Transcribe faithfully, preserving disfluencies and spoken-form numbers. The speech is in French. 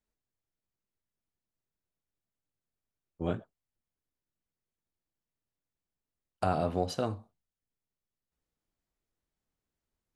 Ouais. Ah, avant ça.